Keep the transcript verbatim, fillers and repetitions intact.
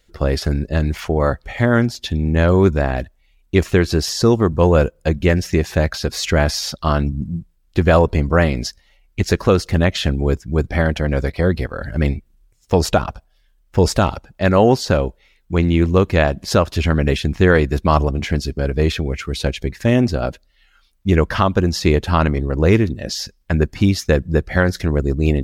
place. And, and for parents to know that if there's a silver bullet against the effects of stress on developing brains, it's a close connection with, with parent or another caregiver. I mean, full stop, full stop. And also, when you look at self-determination theory, this model of intrinsic motivation, which we're such big fans of, you know, competency, autonomy, and relatedness, and the piece that the parents can really lean